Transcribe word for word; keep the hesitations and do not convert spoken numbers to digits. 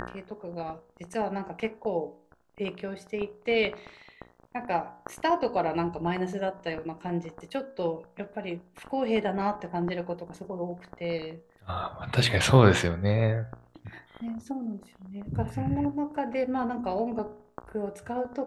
系とかが実はなんか結構影響していて、なんかスタートからなんかマイナスだったような感じってちょっとやっぱり不公平だなって感じることがすごい多くて。ああ、確かにそうですよね。ね、そうなんですよね。だからその中でまあなんか音楽を使うと